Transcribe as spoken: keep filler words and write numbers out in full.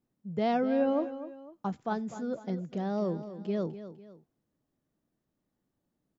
Dario, Alphonse, and Gail. Gail.